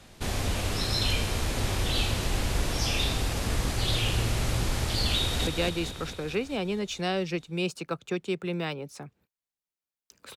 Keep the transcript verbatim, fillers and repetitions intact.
Дядя из прошлой жизни, они начинают жить вместе, как тетя и племянница.